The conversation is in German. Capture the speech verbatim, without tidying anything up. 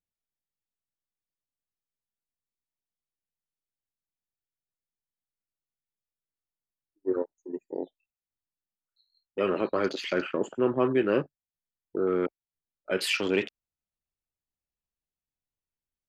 Ja, finde ich auch. Ja, dann hat man halt das Fleisch schon aufgenommen, haben wir, ne? Äh, als es schon so richtig